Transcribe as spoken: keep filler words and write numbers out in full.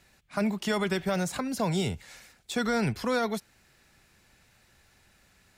한국 기업을 대표하는 삼성이 최근 프로야구